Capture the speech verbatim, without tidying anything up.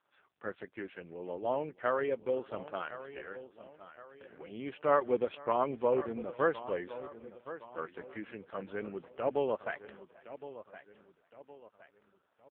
Persecution will alone carry a bill sometimes, dear. When you start with a strong vote in the first place, persecution comes in with double effect.